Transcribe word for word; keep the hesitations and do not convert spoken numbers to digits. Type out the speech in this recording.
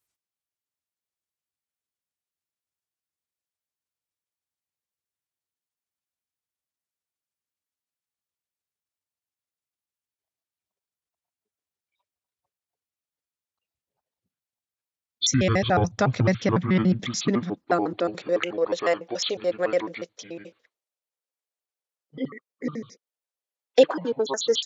Sì, esatto, anche perché la prima impressione fa tanto anche per loro, cioè è impossibile rimanere oggettivi. E quindi cosa